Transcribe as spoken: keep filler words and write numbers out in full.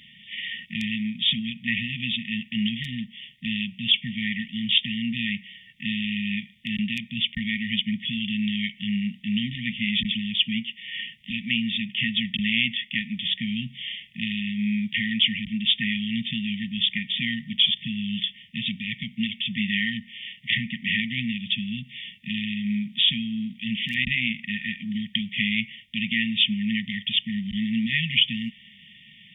Um, so what they have is a, another uh, bus provider on standby, uh, and that bus provider has been called in there on a number of occasions last week. That means that kids are denied getting to school. Um, parents are having to stay on until the other bus gets there, which is called as a backup not to be there. I can't get my head around that at all. Um, so on Friday it, it worked okay, but again this morning you're back to square one. And my understanding